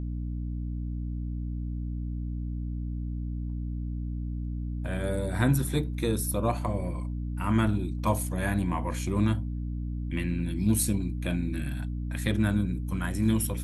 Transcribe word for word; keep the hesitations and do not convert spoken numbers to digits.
آه، هانز فليك الصراحة عمل طفرة يعني مع برشلونة. من موسم كان آه، آخرنا كنا عايزين نوصل